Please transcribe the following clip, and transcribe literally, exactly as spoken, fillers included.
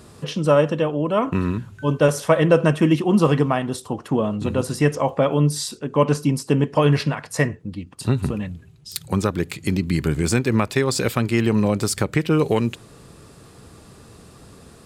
Seite der Oder. Mhm. Und das verändert natürlich unsere Gemeindestrukturen, sodass mhm. es jetzt auch bei uns Gottesdienste mit polnischen Akzenten gibt. Mhm. So nennen wir es. Unser Blick in die Bibel. Wir sind im Matthäus-Evangelium, neuntes Kapitel, und